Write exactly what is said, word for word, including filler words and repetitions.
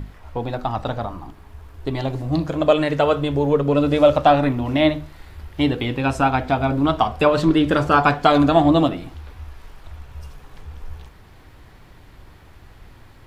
ඕක ඉලක්ක හතර කරන්නම්. ඉතින් මේලගේ මුහුම් කරන බලන හැටි තවත් මේ බොරුවට බොළඳ දේවල් කතා කරන්න ඕනේ නෑනේ. නේද? පේප එකක් සාකච්ඡා කරලා දුන්නා අත්‍යවශ්‍යම දේ විතර සාකච්ඡා කරන තමයි හොඳම දේ.